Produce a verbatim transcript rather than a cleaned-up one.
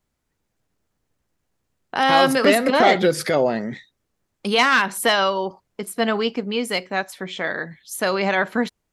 Um, How's it was band good. practice going? Yeah, so it's been a week of music, that's for sure. So we had our first